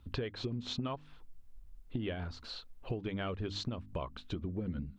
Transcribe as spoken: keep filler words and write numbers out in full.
"Take some snuff?" he asks, holding out his snuff box to the women.